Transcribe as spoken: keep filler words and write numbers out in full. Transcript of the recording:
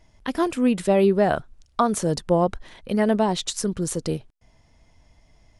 "I can't read very well," answered Bob in an abashed simplicity.